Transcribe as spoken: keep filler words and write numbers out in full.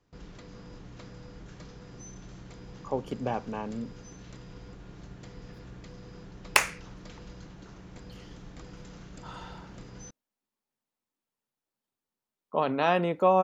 เขาคิดแบบนั้นก่อนหน้านี้ก็